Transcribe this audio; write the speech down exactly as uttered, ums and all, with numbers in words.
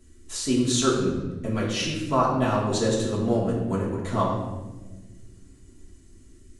seemed certain, and my chief thought now was as to the moment when it would come.